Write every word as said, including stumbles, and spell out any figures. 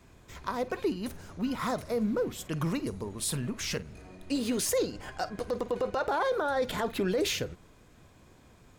I believe we have a most agreeable solution. You see, uh, b- b- b- by my calculation,